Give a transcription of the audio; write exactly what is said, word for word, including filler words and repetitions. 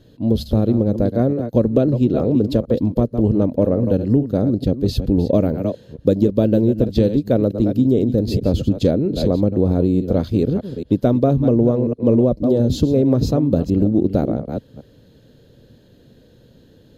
Mustari mengatakan korban hilang mencapai empat puluh enam orang dan luka mencapai sepuluh orang. Banjir bandang ini terjadi karena tingginya intensitas hujan selama dua hari terakhir, ditambah meluang, meluapnya Sungai Masamba di Luwu Utara.